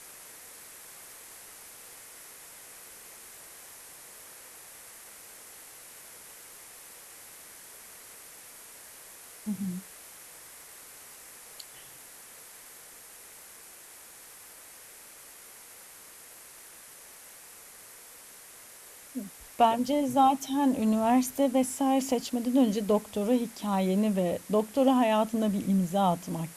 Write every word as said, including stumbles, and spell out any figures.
Hı hı. Bence zaten üniversite vesaire seçmeden önce doktora hikayeni ve doktora hayatına bir imza atmak